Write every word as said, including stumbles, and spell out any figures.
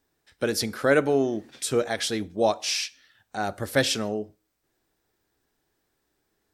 but it's incredible to actually watch a professional